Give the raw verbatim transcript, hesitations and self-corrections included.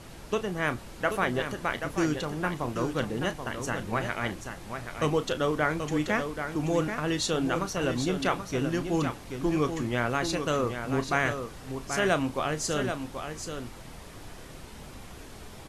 Tottenham đã phải nhận thất bại thứ tư trong năm vòng đấu gần đây nhất tại giải Ngoại hạng Anh. Ở một trận đấu đáng chú ý khác, thủ môn Alisson đã mắc sai lầm nghiêm trọng khiến Liverpool thua ngược chủ nhà Leicester một ba. Sai lầm của Alisson